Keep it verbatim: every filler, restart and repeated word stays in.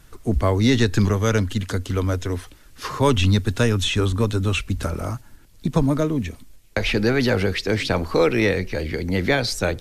upał, jedzie tym rowerem kilka kilometrów, wchodzi, nie pytając się o zgodę, do szpitala i pomaga ludziom. Jak się dowiedział, że ktoś tam chory, jakaś niewiasta,